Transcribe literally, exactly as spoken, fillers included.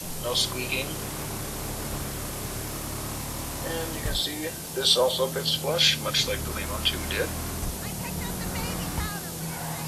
No squeaking. And you can see this also fits flush, much like the Limo two did.